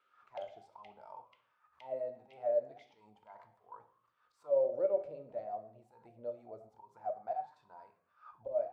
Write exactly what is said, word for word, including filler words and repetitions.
Cassius Ohno, and they had an exchange back and forth. So Riddle came down and he said that, you know, he wasn't supposed to have a match tonight, but